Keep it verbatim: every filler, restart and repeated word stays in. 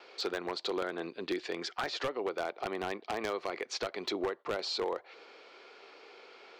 so then wants to learn and, and do things. I struggle with that. I mean, I I know if I get stuck into WordPress or